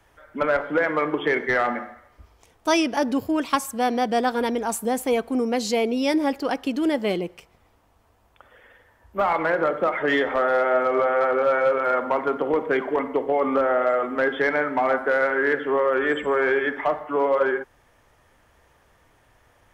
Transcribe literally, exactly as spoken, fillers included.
من أفلام المشاركة يعني. طيب الدخول حسب ما بلغنا من أصداء سيكون مجانيا، هل تؤكدون ذلك؟ نعم هذا صحيح، معناتها الدخول سيكون دخول مجانا، معناتها يتحصلوا